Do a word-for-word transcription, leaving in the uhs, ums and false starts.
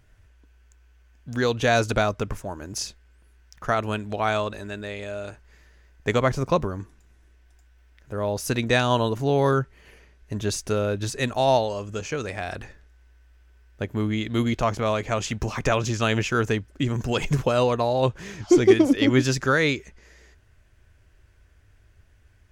real jazzed about the performance. Crowd went wild, and then they uh, they go back to the club room. They're all sitting down on the floor, and just uh, just in awe of the show they had. Like Moogie, Moogie talks about like how she blacked out and she's not even sure if they even played well at all. It's like it's, it was just great.